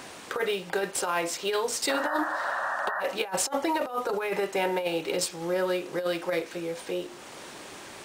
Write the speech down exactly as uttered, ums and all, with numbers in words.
pretty good size heels to them. But yeah, something about the way that they're made is really, really great for your feet.